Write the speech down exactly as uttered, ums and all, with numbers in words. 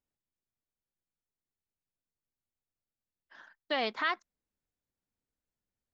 对，它